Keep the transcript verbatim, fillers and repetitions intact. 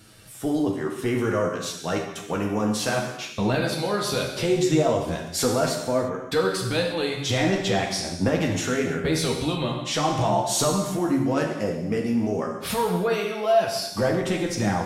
Full of your favorite artists like twenty-one Savage, Alanis Morissette, Cage the Elephant, Celeste Barber, Dierks Bentley, Janet Jackson, Meghan Trainor, Peso Pluma, Sean Paul, Sum forty-one, and many more. For way less. Grab your tickets now.